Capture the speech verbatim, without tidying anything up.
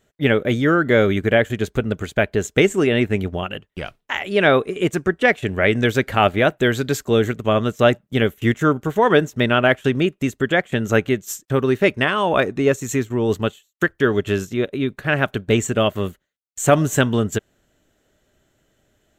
you know, a year ago, you could actually just put in the prospectus basically anything you wanted. Yeah. Uh, you know, it's a projection, right? And there's a caveat. There's a disclosure at the bottom that's like, you know, future performance may not actually meet these projections. Like, it's totally fake. Now, I, the S E C's rule is much stricter, which is you, you kind of have to base it off of some semblance of